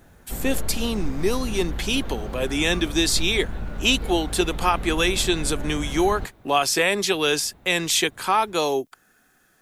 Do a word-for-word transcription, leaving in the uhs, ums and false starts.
fifteen million people by the end of this year, equal to the populations of New York, Los Angeles, and Chicago